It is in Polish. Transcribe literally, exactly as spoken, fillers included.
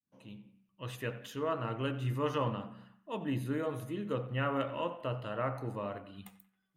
oświadczyła nagle dziwożona, oblizując zwilgotniałe od tataraku wargi.